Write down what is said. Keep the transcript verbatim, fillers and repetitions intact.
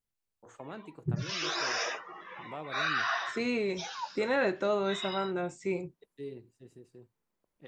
O románticos también, ¿no? Va variando. Sí, tiene de todo esa banda, sí. Sí, sí, sí, sí.